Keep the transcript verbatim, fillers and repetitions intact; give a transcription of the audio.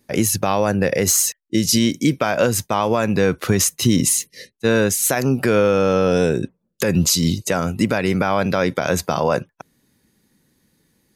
一十八万的 S 以及一百二十八万的 Prestige 这三个等级，这样一百零八万到一百二十八万。